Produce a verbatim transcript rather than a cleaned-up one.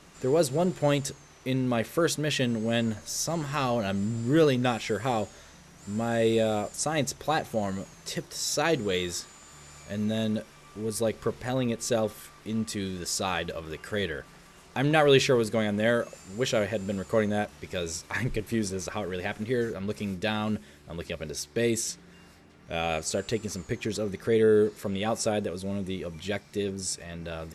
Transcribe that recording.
There was one point in my first mission when somehow, and I'm really not sure how, my uh, science platform tipped sideways and then was like propelling itself into the side of the crater. I'm not really sure what was going on there. Wish I had been recording that because I'm confused as to how it really happened here. I'm looking down, I'm looking up into space. Uh, start taking some pictures of the crater from the outside. That was one of the objectives, and uh,